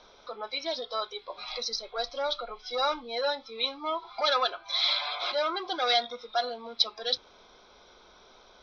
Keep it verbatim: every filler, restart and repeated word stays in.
con noticias de todo tipo, que si secuestros, corrupción, miedo, incivismo... Bueno, bueno, de momento no voy a anticiparles mucho, pero es...